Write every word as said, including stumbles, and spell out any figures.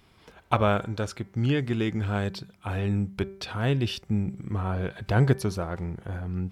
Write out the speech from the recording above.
Aber das gibt mir Gelegenheit, allen Beteiligten mal Danke zu sagen. Ähm,